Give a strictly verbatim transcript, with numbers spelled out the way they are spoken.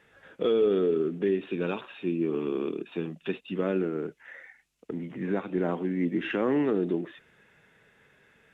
euh, ben, Ségalart, c'est euh, un festival euh, des arts de la rue et des champs. Donc